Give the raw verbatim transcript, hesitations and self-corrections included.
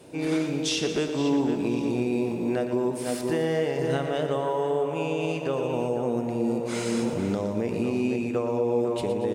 این چه بگویی نگفته همه را میدانی، نامه ای را که